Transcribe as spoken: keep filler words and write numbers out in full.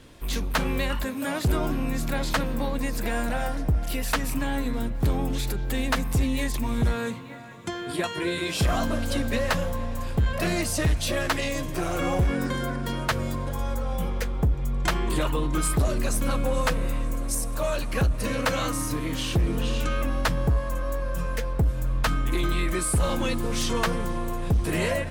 Чука метр в наш дом, не страшно будет сгорать, если знаю о том, что ты ведь и есть мой рай. Я приезжал бы к тебе тысячами дорог, я был бы столько с тобой, сколько ты разрешишь. И невесомой душой трепет